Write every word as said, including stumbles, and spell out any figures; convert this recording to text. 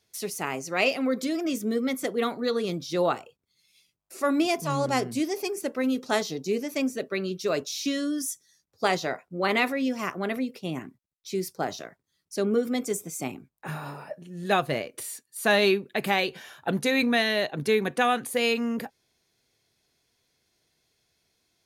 exercise, right? And we're doing these movements that we don't really enjoy. For me, it's all mm. about do the things that bring you pleasure. Do the things that bring you joy. Choose pleasure whenever you have, whenever you can. Choose pleasure. So movement is the same. Oh, love it. So, okay, I'm doing my, I'm doing my dancing.